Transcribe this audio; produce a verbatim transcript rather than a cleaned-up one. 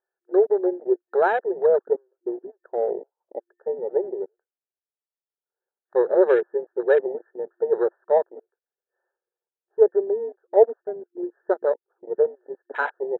noblemen would gladly welcome the recall of the King of England. Forever since the revolution in favour of Scotland, he had remained obstinately shut up within his castle of